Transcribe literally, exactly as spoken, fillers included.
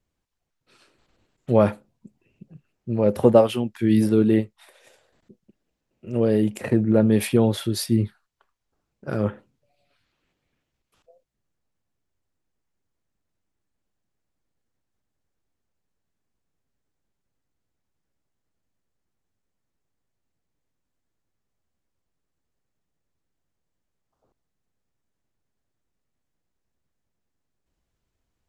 Ouais, ouais, trop d'argent peut isoler. Ouais, il crée de la méfiance aussi. Ah ouais.